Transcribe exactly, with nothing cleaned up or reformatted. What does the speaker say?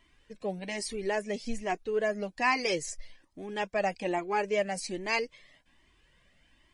el Congreso y las legislaturas locales, una para que la Guardia Nacional